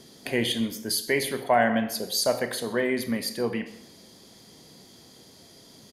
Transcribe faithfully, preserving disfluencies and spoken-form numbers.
applications, the space requirements of suffix arrays may still be